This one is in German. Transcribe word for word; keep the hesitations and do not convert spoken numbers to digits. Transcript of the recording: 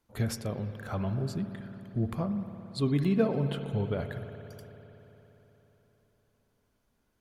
Orchester- und Kammermusik, Opern sowie Lieder und Chorwerke.